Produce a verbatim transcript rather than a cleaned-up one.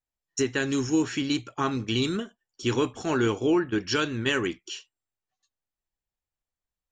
C'est à nouveau Philip Amglim qui reprend le rôle de John Merrick.